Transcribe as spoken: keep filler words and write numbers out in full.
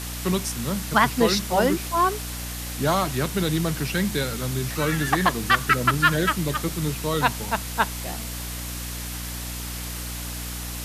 benutzen, ne? Du hast eine Stollenform? Ja, die hat mir dann jemand geschenkt, der dann den Stollen gesehen hat und sagte, da muss ich helfen, da kriegst du eine Stollenform. Geil.